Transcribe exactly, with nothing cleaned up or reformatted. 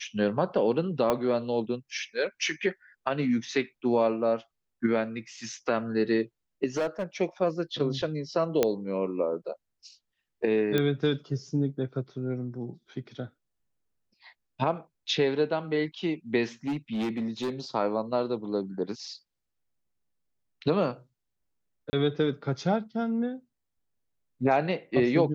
düşünüyorum. Hatta oranın daha güvenli olduğunu düşünüyorum. Çünkü hani yüksek duvarlar, güvenlik sistemleri, e zaten çok fazla Evet. çalışan insan da olmuyor oralarda. E, Evet evet kesinlikle katılıyorum bu fikre. Hem çevreden belki besleyip yiyebileceğimiz hayvanlar da bulabiliriz. Değil mi? Evet evet kaçarken mi? Yani e, yok,